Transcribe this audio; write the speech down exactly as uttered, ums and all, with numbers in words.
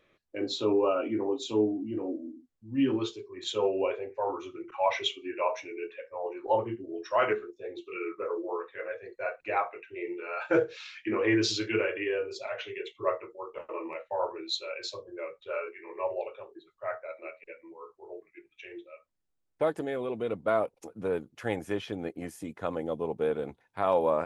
And so, uh, you know, so, you know, realistically, so I think farmers have been cautious with the adoption of new technology. A lot of people will try different things, but it better work. And I think that gap between, uh, you know, hey, this is a good idea, this actually gets productive work done on my farm is uh, is something that, uh, you know, not a lot of companies have cracked that nut yet, and we're, we're hoping to be able to change that. Talk to me a little bit about the transition that you see coming a little bit, and how uh,